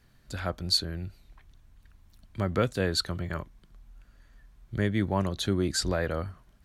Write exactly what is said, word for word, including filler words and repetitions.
to happen soon. My birthday is coming up. Maybe one or two weeks later,